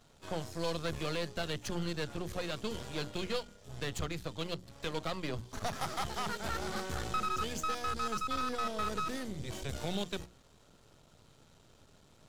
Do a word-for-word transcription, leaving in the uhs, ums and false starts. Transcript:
con flor de violeta, de chutney, de trufa y de atún. Y el tuyo, de chorizo, coño, te lo cambio. Chiste en el estudio, Bertín. Dice, ¿cómo te